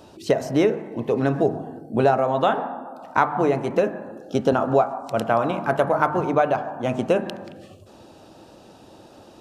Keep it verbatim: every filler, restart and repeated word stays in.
siap sedia untuk menempuh bulan Ramadan, apa yang kita kita nak buat pada tahun ni, ataupun apa ibadah yang kita